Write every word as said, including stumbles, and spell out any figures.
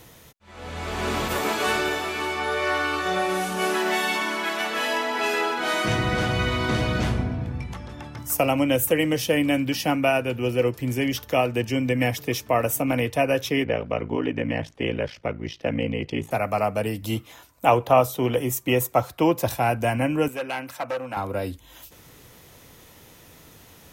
سلامونه ستړي مشئ. نن دوشنبه د دوه زره پنځه ویشت کال د جون د میاشتې شپاړسمه نیټه ده چې د خبرګولې د میاشتې ل شپږ ویشتمې نیټې سره برابرېږي او تاسو له اس پی اس پښتو څخه د نن ورځې لاند خبرونه اورئ.